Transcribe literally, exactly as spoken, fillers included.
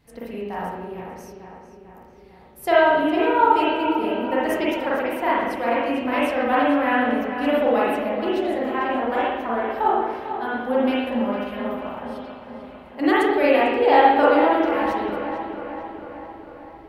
Just a few thousand years. So you may all be thinking that this makes perfect sense, right? These mice are running around in these beautiful white sand beaches, and having a light-colored coat um, would make them more camouflaged. And that's a great idea, but we wanted to actually do it.